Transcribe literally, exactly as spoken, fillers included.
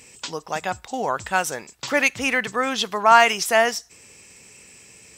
look like a poor cousin. Critic Peter DeBruge of Variety says,